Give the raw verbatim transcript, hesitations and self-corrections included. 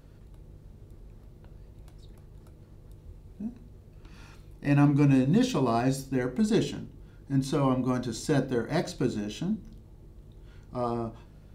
Okay. And I'm going to initialize their position. And so I'm going to set their X position. Uh,